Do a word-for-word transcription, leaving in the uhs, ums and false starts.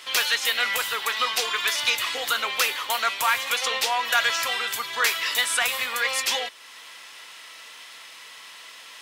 Position and with there was no road of escape, holding a weight on her backs for so long that her shoulders would break. Inside we were exploding.